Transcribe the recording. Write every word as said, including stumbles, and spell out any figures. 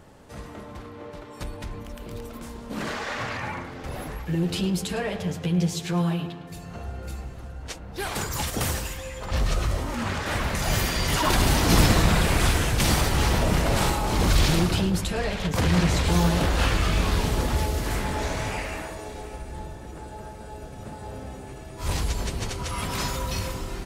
Blue team's turret has been destroyed. Blue team's turret has been destroyed.